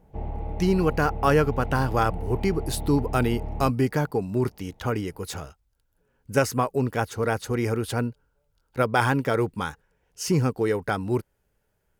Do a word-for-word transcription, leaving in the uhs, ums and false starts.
तीनवटा अयगपता वा भोटिभ स्तूप अनि अम्बिकाको मूर्ति ठडिएको छ, जसमा उनका छोराछोरीहरू छन् र वाहनका रूपमा सिंहको एउटा मूर्ति।